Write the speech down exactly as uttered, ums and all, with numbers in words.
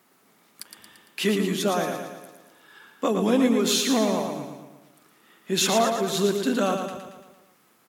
King Uzziah. But when he was strong, his heart was lifted up